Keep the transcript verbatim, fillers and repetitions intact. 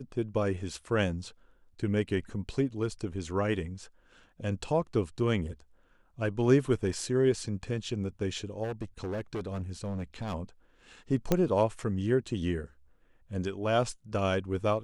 solicited by his friends to make a complete list of his writings, and talked of doing it, I believe with a serious intention that they should all be collected on his own account, he put it off from year to year, and at last died without